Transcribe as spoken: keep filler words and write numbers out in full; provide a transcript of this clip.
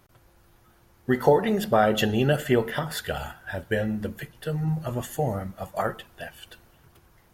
Recordings by Janina Fialkowska have been the victim of a form of art theft.